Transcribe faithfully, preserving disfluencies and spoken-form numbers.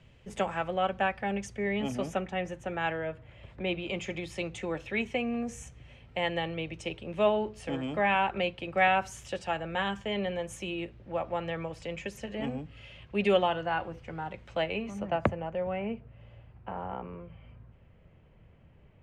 just don't have a lot of background experience. Mm-hmm. So sometimes it's a matter of maybe introducing two or three things and then maybe taking votes or mm-hmm. gra- making graphs to tie the math in and then see what one they're most interested in. Mm-hmm. We do a lot of that with dramatic play, oh, so nice. That's another way. Um,